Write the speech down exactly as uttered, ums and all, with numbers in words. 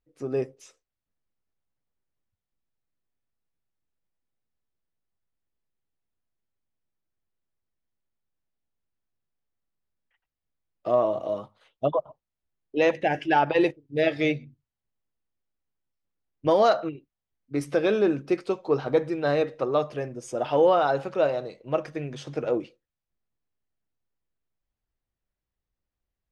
ليت. اه اه هو اللي هي بتاعت لعبالي في دماغي. ما هو بيستغل التيك توك والحاجات دي ان هي بتطلعه ترند الصراحه، هو على فكره يعني ماركتنج شاطر قوي.